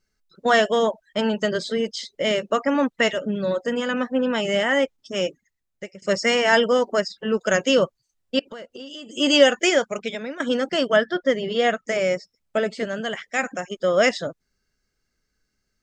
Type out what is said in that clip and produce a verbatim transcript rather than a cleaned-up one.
juego en Nintendo Switch eh, Pokémon, pero no tenía la más mínima idea de que, de que fuese algo pues lucrativo y, pues, y, y y divertido, porque yo me imagino que igual tú te diviertes coleccionando las cartas y todo eso.